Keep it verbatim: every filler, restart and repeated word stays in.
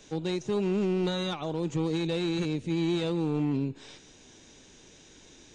ثم يعرج إليه في يوم